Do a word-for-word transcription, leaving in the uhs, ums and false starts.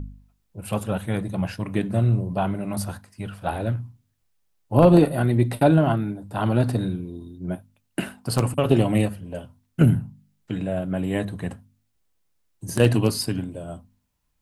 الفترة الأخيرة دي كان مشهور جدا وباع منه نسخ كتير في العالم. وهو بي يعني بيتكلم عن تعاملات الم- التصرفات اليومية في ال- في الماليات وكده. ازاي تبص لل-